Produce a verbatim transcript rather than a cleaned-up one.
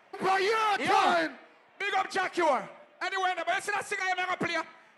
For your time. Big up Jackie. Anyway, but you see that singer I'm going to play.